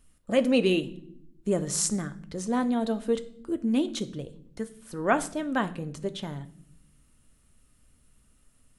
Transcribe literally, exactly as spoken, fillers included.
Let me be, the other snapped as Lanyard offered good-naturedly to thrust him back into the chair.